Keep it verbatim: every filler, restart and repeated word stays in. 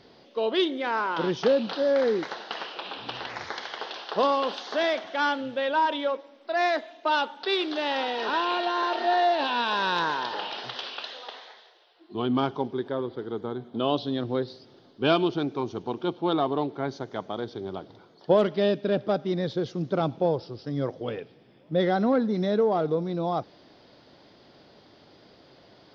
Coviña. Presente. José Candelario Tres Patines. ¡A la reja! ¿No hay más complicado, secretario? No, señor juez. Veamos entonces, ¿por qué fue la bronca esa que aparece en el acta? Porque Tres Patines es un tramposo, señor juez. Me ganó el dinero al dominó.